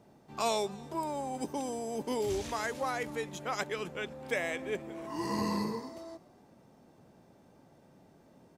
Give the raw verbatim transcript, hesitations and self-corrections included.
Oh, boo-hoo! My wife and child are dead.